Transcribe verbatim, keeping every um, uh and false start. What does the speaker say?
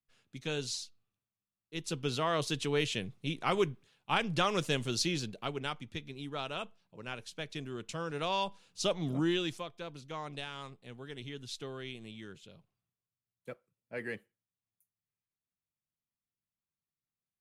because it's a bizarro situation. He, I would, I'm done with him for the season. I would not be picking Erod up. I would not expect him to return at all. Something really fucked up has gone down, and we're going to hear the story in a year or so. Yep, I agree.